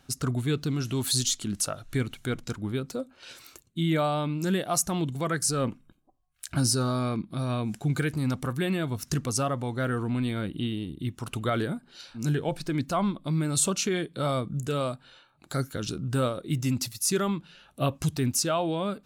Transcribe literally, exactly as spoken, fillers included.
с търговията между физически лица, peer-to-peer търговията. И а, нали, аз там отговарях за, за а, конкретни направления в три пазара, България, Румъния и, и Португалия. Нали, опита ми там ме насочи а, да, как да кажа, да идентифицирам а, потенциала